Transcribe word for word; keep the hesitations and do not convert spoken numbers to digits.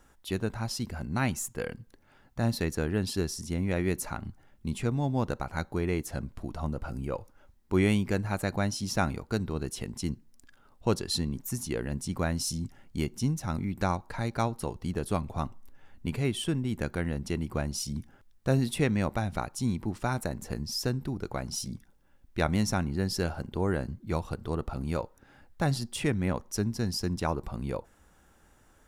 觉得他是一个很 nice 的人，但随着认识的时间越来越长，你却默默地把他归类成普通的朋友，不愿意跟他在关系上有更多的前进。或者是你自己的人际关系也经常遇到开高走低的状况，你可以顺利的跟人建立关系，但是却没有办法进一步发展成深度的关系。表面上你认识了很多人，有很多的朋友，但是却没有真正深交的朋友。